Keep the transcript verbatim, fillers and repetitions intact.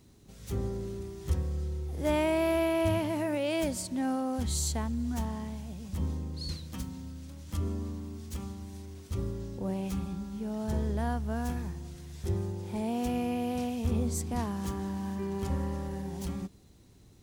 There is no sunrise when your lover has gone.